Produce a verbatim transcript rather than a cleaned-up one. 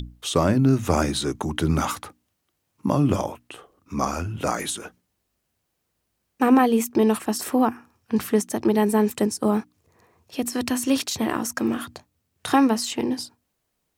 Seine weise gute Nacht. Mal laut, mal leise. Mama liest mir noch was vor und flüstert mir dann sanft ins Ohr. Jetzt wird das Licht schnell ausgemacht. Träum was Schönes.